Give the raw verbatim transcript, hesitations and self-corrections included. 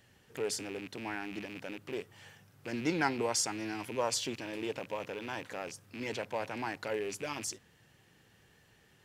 personally tomorrow and give them it and play. When Ding Dong do a song, you know, I go to the street in the later part of the night because the major part of my career is dancing.